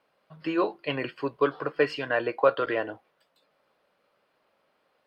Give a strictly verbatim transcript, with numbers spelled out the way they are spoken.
Activo en el fútbol profesional ecuatoriano.